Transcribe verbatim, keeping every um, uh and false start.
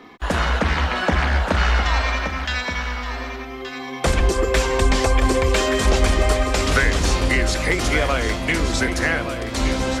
This is K T L A News at ten.